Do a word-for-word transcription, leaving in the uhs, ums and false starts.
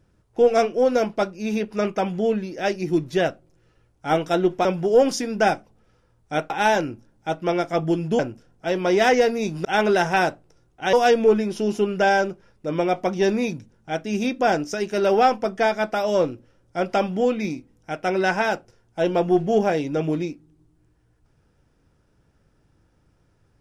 Kung ang unang pag-ihip ng tambuli ay ihudyat, ang kalupang buong sindak at taan at mga kabundukan ay mayayanig na ang lahat ay, ay muling susundan ng mga pagyanig at ihipan sa ikalawang pagkakataon. Ang tambuli at ang lahat ay mabubuhay na muli.